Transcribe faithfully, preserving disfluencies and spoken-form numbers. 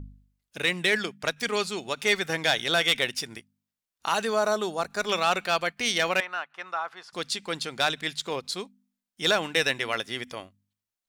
రెండేళ్లు ప్రతిరోజు ఒకే విధంగా ఇలాగే గడిచింది. ఆదివారాలు వర్కర్లు రారు కాబట్టి ఎవరైనా కింద ఆఫీస్కొచ్చి కొంచెం గాలి పీల్చుకోవచ్చు. ఇలా ఉండేదండి వాళ్ళ జీవితం.